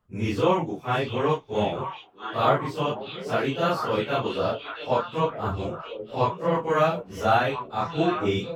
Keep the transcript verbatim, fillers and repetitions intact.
নিজৰ গোসাঁই ঘৰত কওঁ, তাৰ পিছত চাৰিটা ছয়টা বজাত সত্ৰত আহোঁ, সত্ৰৰ পৰা যাই আকৌ এই